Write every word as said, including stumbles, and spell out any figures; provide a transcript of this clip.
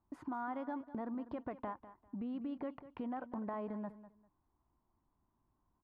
സ്മാരകം നിർമ്മിക്കപ്പെട്ട ബീബീഗഡ് കിണർ ഉണ്ടായിരുന്ന